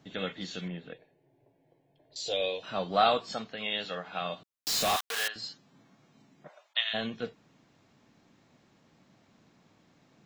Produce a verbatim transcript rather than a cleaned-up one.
particular piece of music. So how loud something is or how soft it is. And the